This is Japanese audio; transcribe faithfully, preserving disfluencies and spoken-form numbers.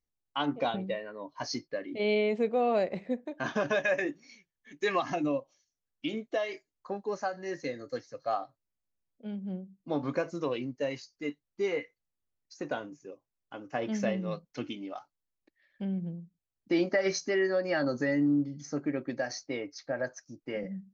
アンカーみたいなのを走ったり。えー、すごい。でもあの、引退、高校さんねん生の時とか、うんうん。もう部活動引退してって、してたんですよ。あの体育祭の時には。うんうん。で、引退してるのに、あの、全速力出して、力尽きて、